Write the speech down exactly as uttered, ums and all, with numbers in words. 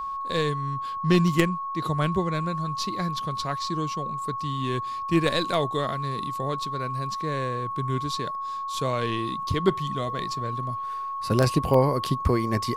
Øhm, men igen, det kommer an på, hvordan man håndterer hans kontraktsituation, fordi øh, det er da alt afgørende i forhold til, hvordan han skal benyttes her. Så øh, kæmpe pil opad til Valdemar. Så lad os lige prøve at kigge på en af de